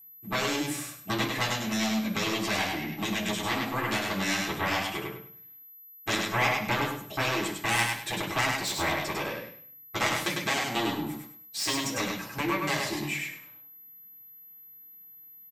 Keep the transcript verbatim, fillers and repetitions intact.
brave, really cunning men, Bailey Zappi, leaving just one quarterback on the active roster. They brought both players back to the practice squad today. But I think that move sends a clear message